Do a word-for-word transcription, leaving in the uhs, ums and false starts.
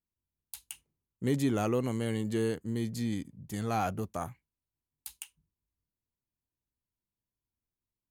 méjìlá lọ́nà mẹ́rin jẹ́ méjìdínláàádọ́ta.